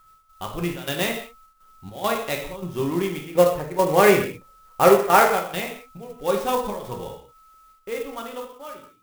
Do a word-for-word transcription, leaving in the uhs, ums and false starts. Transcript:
আপুনি জানেনে মই এখন জৰুৰী মিটিঙত থাকিব নোৱাৰিম আৰু তাৰ কাৰণে মোৰ পইচাও খৰচ হ'ব। এইটো মানি ল'ব নোৱাৰি।